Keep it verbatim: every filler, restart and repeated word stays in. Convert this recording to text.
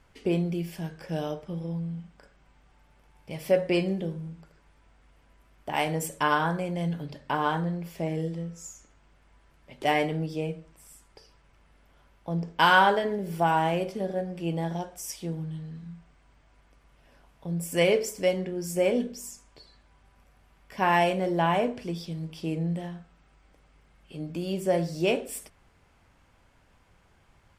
bin die Verkörperung der Verbindung deines Ahninnen- und Ahnenfeldes mit deinem Jetzt und allen weiteren Generationen. Und selbst wenn du selbst keine leiblichen Kinder in dieser jetzt